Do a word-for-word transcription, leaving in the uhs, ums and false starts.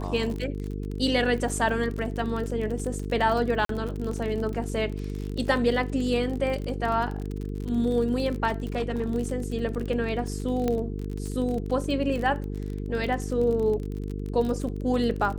gente y le rechazaron el préstamo. El señor desesperado, llorando, no sabiendo qué hacer. Y también la cliente estaba muy, muy empática y también muy sensible porque no era su, su posibilidad, no era su, como su culpa